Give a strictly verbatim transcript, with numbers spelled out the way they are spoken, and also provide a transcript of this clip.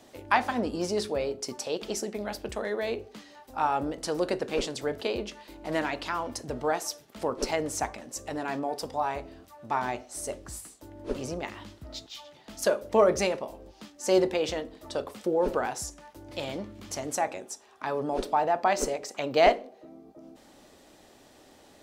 I find the easiest way to take a sleeping respiratory rate um, to look at the patient's rib cage, and then I count the breaths for ten seconds, and then I multiply by six. Easy math. So, for example, say the patient took four breaths in ten seconds. I would multiply that by six and get